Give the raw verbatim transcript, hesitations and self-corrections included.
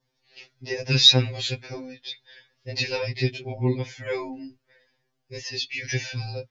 There the sun was a poet, and delighted all of Rome with his beautiful